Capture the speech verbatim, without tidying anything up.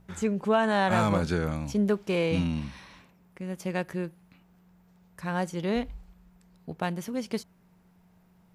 지금 구하나라고. 아, 맞아요. 진돗개. 음. 그래서 제가 그 강아지를 오빠한테 소개시켜